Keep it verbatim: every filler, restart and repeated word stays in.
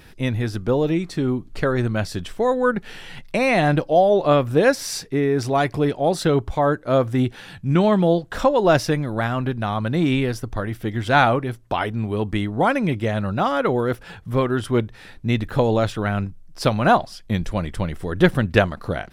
in his ability to carry the message forward. And all of this is likely also part of the normal coalescing around a nominee as the party figures out if Biden will be running again or not, or if voters would need to coalesce around someone else in twenty twenty-four, a different Democrat.